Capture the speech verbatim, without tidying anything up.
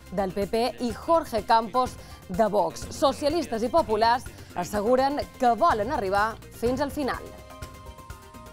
del P P i Jorge Campos de Vox. Socialistes i populars asseguren que volen arribar fins al final.